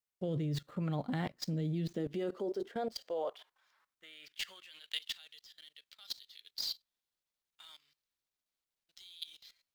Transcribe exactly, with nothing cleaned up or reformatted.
for these criminal acts, and they use their vehicle to transport the children that they try to turn into prostitutes. Um, the